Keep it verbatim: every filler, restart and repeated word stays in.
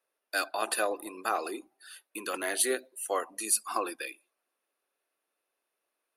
an hotel in Bali, Indonesia for this holiday.